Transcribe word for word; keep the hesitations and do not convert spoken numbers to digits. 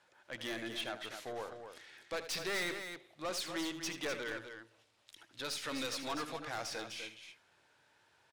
again in chapter four. But today, let's read together just from this wonderful passage